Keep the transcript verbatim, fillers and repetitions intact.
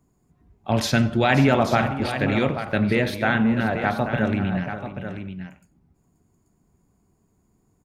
El santuari a la part posterior també està en una etapa preliminar.